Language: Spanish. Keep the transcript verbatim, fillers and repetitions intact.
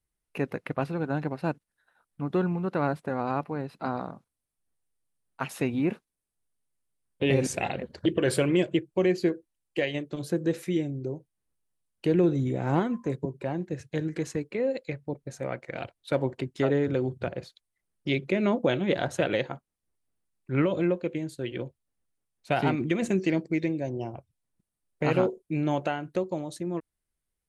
que, te- que pase lo que tenga que pasar. No todo el mundo te va, te va pues a, a seguir el... Exacto. Y por eso el mío, y por eso que ahí entonces defiendo que lo diga antes, porque antes el que se quede es porque se va a quedar, o sea, porque quiere, le gusta eso. Y el que no, bueno, ya se aleja. Lo, es lo que pienso yo. O sea, a Sí, mí- yo me sentiría un poquito engañado, ajá. pero no tanto como si